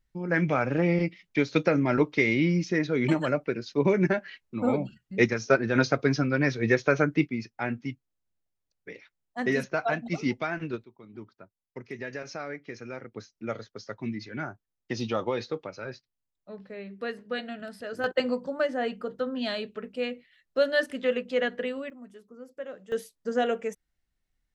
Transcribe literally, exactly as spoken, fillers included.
no, la embarré, yo esto tan malo que hice, soy una mala persona. No, Ok. ella está, ella no está pensando en eso, ella está antipi, anti, vea, ella está ¿Anticipando? anticipando tu conducta, porque ella ya sabe que esa es la, repues- la respuesta condicionada, que si yo hago esto, pasa esto. Ok, pues bueno, no sé, o sea, tengo como esa dicotomía ahí porque, pues no es que yo le quiera atribuir muchas cosas, pero yo, s- o sea, lo que